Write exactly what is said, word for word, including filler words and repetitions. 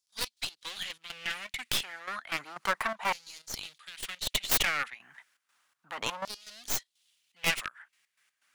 White people have been known to kill and eat their companions in preference to starving, but Indians, never.